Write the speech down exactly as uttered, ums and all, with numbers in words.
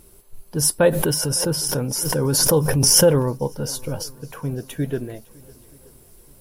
Despite this assistance, there was still considerable distrust between the two Danae.